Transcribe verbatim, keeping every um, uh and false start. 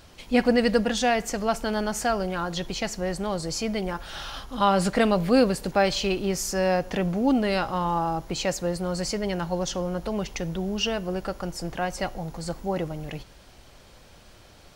Як вони відображаються, власне, на населенню? Адже під час виїзного засідання, зокрема, ви, виступаючи із трибуни, під час виїзного засідання наголошували на тому, що дуже велика концентрація онкозахворювань у регіоні.